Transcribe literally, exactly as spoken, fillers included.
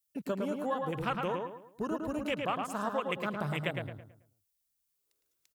ᱠᱟᱹᱢᱤᱭᱟᱹ ᱠᱚᱣᱟᱜ ᱵᱮᱵᱷᱟᱨ ᱫᱚ ᱯᱩᱨᱟᱹᱯᱩᱨᱤ ᱜᱮ ᱵᱟᱝ ᱥᱟᱦᱟᱵᱚᱜ ᱞᱮᱠᱟᱱ ᱛᱟᱦᱮᱸ ᱠᱟᱱᱟ।